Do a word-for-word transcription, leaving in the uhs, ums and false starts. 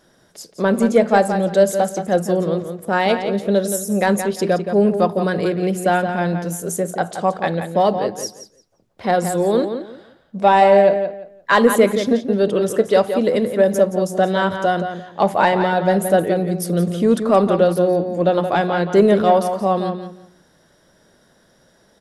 Man sieht ja quasi nur das, was die Person uns zeigt. Und ich finde, das ist ein ganz wichtiger Punkt, warum man eben nicht sagen kann, das ist jetzt ad hoc eine Vorbildsperson, weil alles ja geschnitten wird und es gibt ja auch viele Influencer, wo es danach dann auf einmal, wenn es dann irgendwie zu einem Feud kommt oder so, wo dann auf einmal Dinge rauskommen,